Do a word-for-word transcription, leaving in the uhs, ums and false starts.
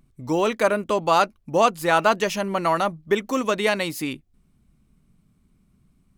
ਗੋਲ ਕਰਨ ਤੋਂ ਬਾਅਦ ਬਹੁਤ ਜ਼ਿਆਦਾ ਜਸ਼ਨ ਮਨਾਉਣਾ ਬਿਲਕੁਲ ਵਧੀਆ ਨਹੀਂ ਸੀ।